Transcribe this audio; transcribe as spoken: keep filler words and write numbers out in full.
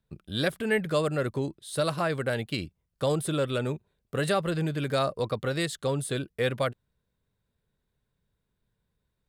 lieutenant గవర్నరుకు సలహా ఇవ్వడానికి కౌన్సిలర్లను ప్రజాప్రతినిధులుగా ఒక ప్రదేశ్ కౌన్సిల్ ఏర్పాటు